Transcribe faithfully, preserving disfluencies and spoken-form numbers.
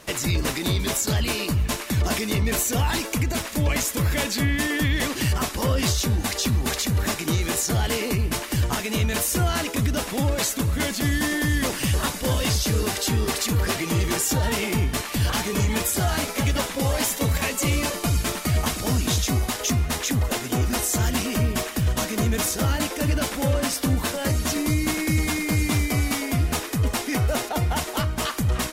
Один огни мерцали, огни мерцали, когда поезд уходил. А поезд чух-чух-чух, огни мерцали, огни мерцали, когда поезд уходил. А поезд чух-чух-чух, огни мерцали, огни мерцали, когда поезд уходил. А поезд чух-чух-чух, огни мерцали, огни мерцали, когда поезд уходил.